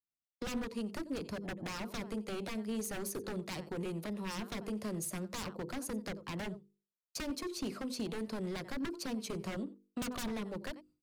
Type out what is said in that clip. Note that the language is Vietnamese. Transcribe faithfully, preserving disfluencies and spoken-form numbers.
là một hình thức nghệ thuật độc đáo và tinh tế đang ghi dấu sự tồn tại của nền văn hóa và tinh thần sáng tạo của các dân tộc Á Đông. Tranh trúc chỉ không chỉ đơn thuần là các bức tranh truyền thống, mà còn là một cách